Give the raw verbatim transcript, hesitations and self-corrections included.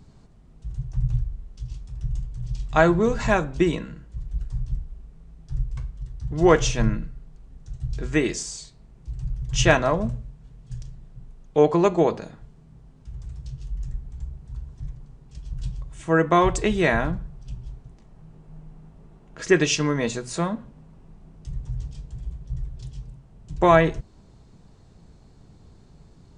I will have been watching this channel около года. For about a year. К следующему месяцу. By